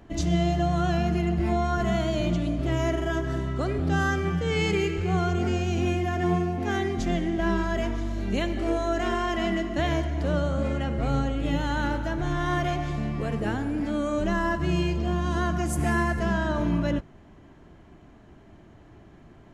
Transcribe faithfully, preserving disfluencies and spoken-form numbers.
Il cielo ed il cuore giù in terra, con tanti ricordi da non cancellare, e ancora nel petto la voglia d'amare, guardando la vita che è stata un bel